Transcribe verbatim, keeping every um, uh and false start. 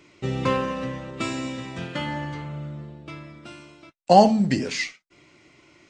On bir.